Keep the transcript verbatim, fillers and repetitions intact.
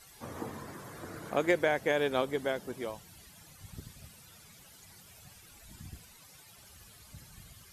I'll get back at it and I'll get back with y'all.